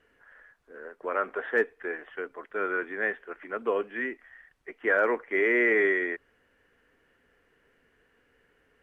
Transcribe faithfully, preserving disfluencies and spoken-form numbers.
quarantasette, cioè il portiere della Ginestra, fino ad oggi, è chiaro che